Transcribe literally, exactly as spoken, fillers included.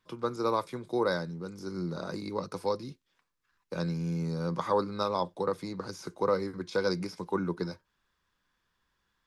طول بنزل العب فيهم كوره، يعني بنزل اي وقت فاضي يعني. بحاول ان انا العب كوره فيه، بحس الكوره ايه بتشغل الجسم كله كده.